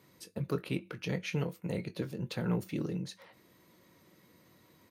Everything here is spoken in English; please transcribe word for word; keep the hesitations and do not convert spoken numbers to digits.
To implicate projection of negative internal feelings.